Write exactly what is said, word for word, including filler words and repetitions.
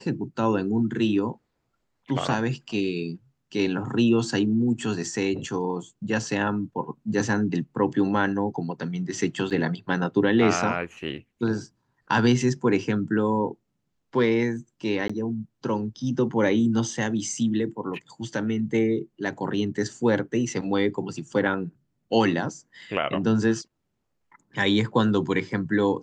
ejecutado en un río, tú Claro. sabes que, que en los ríos hay muchos desechos, ya sean por, ya sean del propio humano, como también desechos de la misma naturaleza. Ah, sí. Entonces, a veces, por ejemplo, pues que haya un tronquito por ahí no sea visible, por lo que justamente la corriente es fuerte y se mueve como si fueran olas. Claro. Entonces, ahí es cuando, por ejemplo,